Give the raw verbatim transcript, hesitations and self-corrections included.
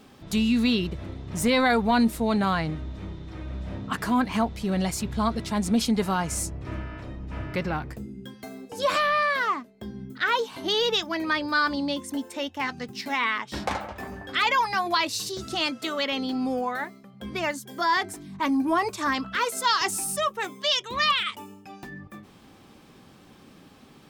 Do you read zero one four nine? I can't help you unless you plant the transmission device. Good luck. Yeah! I hate it when my mommy makes me take out the trash. I don't know why she can't do it anymore. There's bugs, and one time I saw a super big rat.